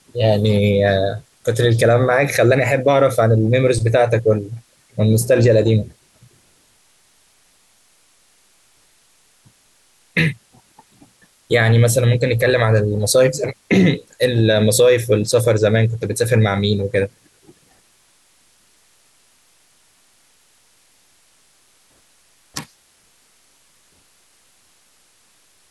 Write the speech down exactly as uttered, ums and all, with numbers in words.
يعني آه، كتر الكلام معاك خلاني احب اعرف عن الميموريز بتاعتك وال- والنوستالجيا القديمه. يعني مثلا ممكن نتكلم عن المصايف زم... المصايف والسفر زمان، كنت بتسافر مع مين وكده؟